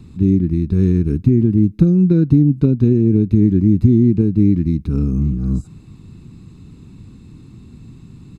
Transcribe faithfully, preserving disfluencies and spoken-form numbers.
dilly dere dilly tung da dim da dere dilly dere dilly tung.